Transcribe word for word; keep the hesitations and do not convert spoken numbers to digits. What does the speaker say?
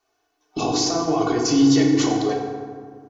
劉生話佢知影錯人